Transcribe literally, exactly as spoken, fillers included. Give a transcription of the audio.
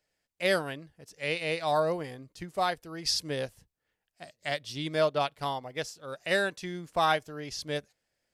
Aaron, it's A A R O N, two five three Smith at, at gmail dot com. I guess, or Aaron two five three Smith